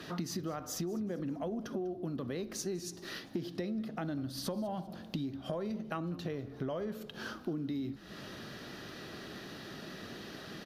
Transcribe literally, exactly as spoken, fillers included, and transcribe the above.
Die Situation, wenn man im Auto unterwegs ist, ich denke an den Sommer, die Heuernte läuft und die